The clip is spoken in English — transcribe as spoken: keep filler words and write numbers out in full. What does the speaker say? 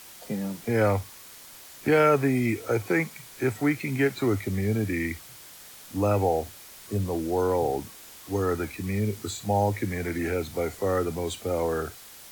can. Yeah. Yeah, the I think if we can get to a community level in the world where the community, the small community has by far the most power